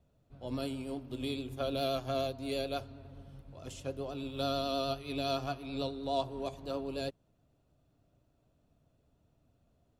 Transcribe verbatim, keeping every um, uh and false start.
ومن يضلل فلا هادي له وأشهد أن لا إله إلا الله وحده لا